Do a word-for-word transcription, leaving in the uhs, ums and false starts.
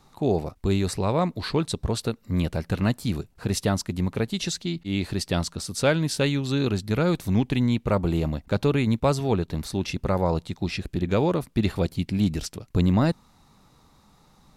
По ее словам, у Шольца просто нет альтернативы. Христианско-демократический и христианско-социальный союзы раздирают внутренние проблемы, которые не позволят им в случае провала текущих переговоров перехватить лидерство. Понимает